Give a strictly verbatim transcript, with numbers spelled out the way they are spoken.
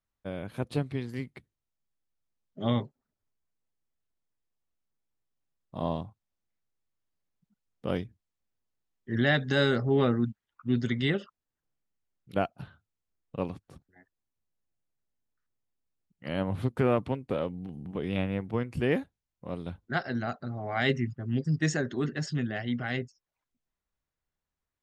آه، خد تشامبيونز ليج. اه. اه. طيب. اللاعب ده هو رود... رودريجير. لا، غلط. يعني المفروض كده بونت ب- يعني بوينت ليا ولا؟ لا لا، هو عادي، انت ممكن تسأل تقول اسم اللعيب عادي.